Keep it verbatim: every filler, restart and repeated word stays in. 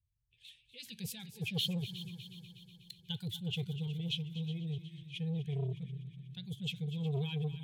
Если косяк очень широкий, так как в случае, когда он меньше половины ширины первого, так как в случае, когда он равен